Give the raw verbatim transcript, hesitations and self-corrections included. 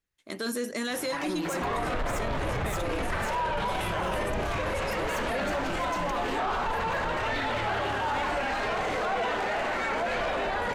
Entonces, en la Ciudad de México hay muchas opciones, pero